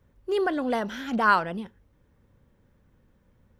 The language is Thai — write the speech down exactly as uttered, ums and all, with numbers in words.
นี่มันโรงแรมห้าดาวนะเนี่ย